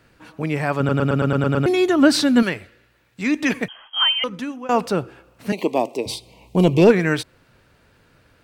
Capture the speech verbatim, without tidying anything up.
when you have a no, no, no, no, no, no, no. You need to listen to me. You do, do well to think about this. When a billionaire's